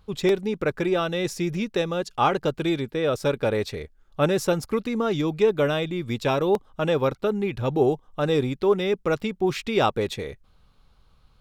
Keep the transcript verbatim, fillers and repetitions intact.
ઉછેરની પ્રક્રિયાને સીધી તેમજ આડકતરી રીતે અસર કરે છે અને સંસ્કૃતિમાં યોગ્ય ગણાયેલી વિચારો અને વર્તનની ઢબો અને રીતોને પ્રતિપુષ્ટિ આપે છે.